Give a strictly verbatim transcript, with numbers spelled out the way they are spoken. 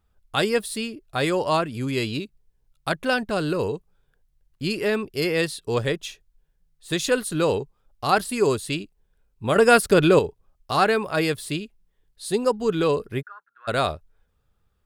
IFC IOR UAE, అట్లాంటాల్లో ఇఎంఎఎస్ఓహెచ్, Seychelles లో ఆర్సిఒసి, Madagascar లో ఆర్ఎంఐఎఫ్సి, Singapore లో రికాప్ ద్వారా